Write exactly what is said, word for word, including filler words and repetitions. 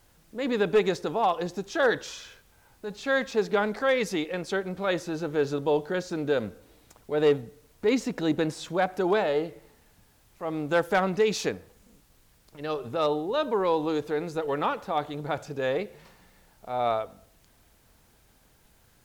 maybe the biggest of all, is the church. The church has gone crazy in certain places of visible Christendom, where they've basically been swept away from their foundation. You know, the liberal Lutherans that we're not talking about today, uh,